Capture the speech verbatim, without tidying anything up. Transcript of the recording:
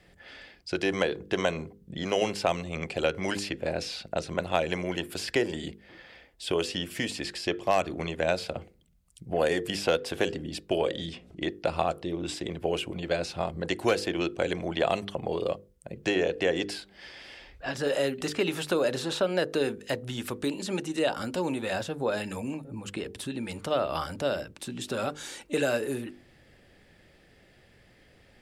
Så det er det, man i nogle sammenhænge kalder et multivers. Altså man har alle mulige forskellige, så at sige, fysisk separate universer, hvor vi så tilfældigvis bor i et, der har det udseende, vores univers har. Men det kunne have set ud på alle mulige andre måder. Det er, det er et. Altså, det skal jeg lige forstå. Er det så sådan, at, at vi i forbindelse med de der andre universer, hvor er nogle måske er betydeligt mindre, og andre er betydeligt større, eller... Øh